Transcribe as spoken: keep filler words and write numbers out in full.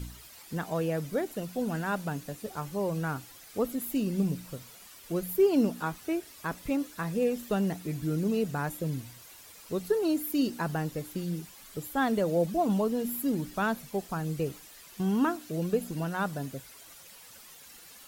Na ɔyɛ Britain fo wɔn abankɛse ahorow na wɔsisi no mu kor. Wɔsii no afe apem aheesuon na aduonum ebaasa mu. Wɔtumi sii abankɛse yi osan dɛ wɔbɔ mmɔden siw France fo kwan dɛ mma wɔn besi wɔn abankɛse.